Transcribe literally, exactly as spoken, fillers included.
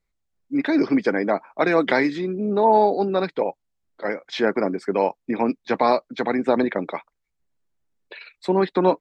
二階堂ふみじゃないな。あれは外人の女の人が主役なんですけど、日本、ジャパ、ジャパニーズアメリカンか。その人の